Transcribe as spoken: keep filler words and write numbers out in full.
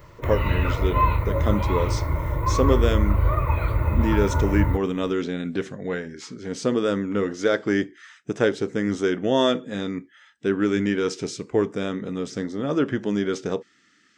partners that, that come to us. Some of them need us to lead more than others and in different ways. You know, some of them know exactly the types of things they'd want, and they really need us to support them in those things. And other people need us to help